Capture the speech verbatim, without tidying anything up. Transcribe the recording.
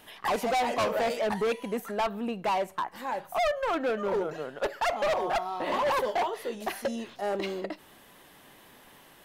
I should go and confess and break this lovely guy's heart. heart. Oh no no no no no no. no. Also, also you see, um,